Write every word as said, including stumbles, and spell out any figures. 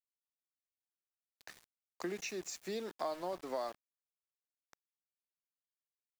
включить фильм оно два